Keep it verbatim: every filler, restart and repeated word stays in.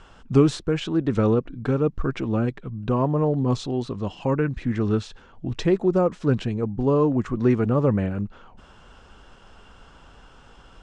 Those specially developed gutta-percha-like abdominal muscles of the hardened pugilist will take without flinching a blow which would leave another man